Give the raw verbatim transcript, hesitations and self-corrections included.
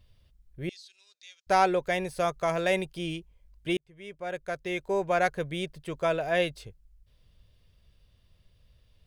विष्णु देवता लोकनिसँ कहलनि कि पृथ्वी पर कतेको बरख बीत चुकल अछि।